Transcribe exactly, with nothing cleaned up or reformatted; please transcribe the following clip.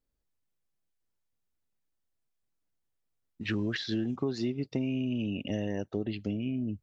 Justo, inclusive tem é, atores bem,